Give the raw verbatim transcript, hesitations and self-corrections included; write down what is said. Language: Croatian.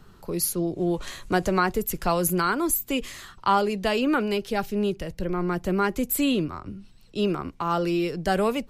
koji su u matematici kao znanosti, ali da imam neki afinitet prema matematici imam. Imam, ali darovit